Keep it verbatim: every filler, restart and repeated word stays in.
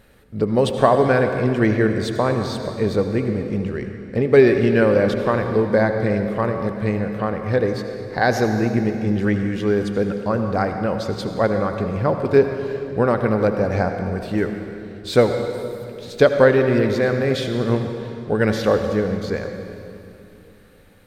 The most problematic injury here to the spine is, is a ligament injury. Anybody that you know that has chronic low back pain, chronic neck pain, or chronic headaches has a ligament injury usually that's been undiagnosed. That's why they're not getting help with it. We're not going to let that happen with you. So step right into the examination room. We're going to start to do an exam.